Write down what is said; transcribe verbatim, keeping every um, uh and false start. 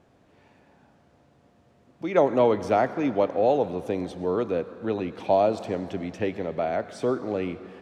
We don't know exactly what all of the things were that really caused him to be taken aback. Certainly,